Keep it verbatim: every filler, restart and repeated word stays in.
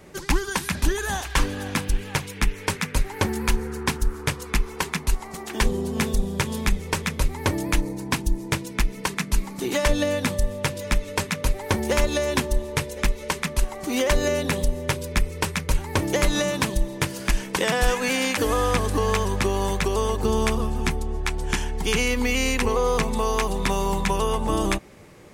Give me more, more, more, more, more.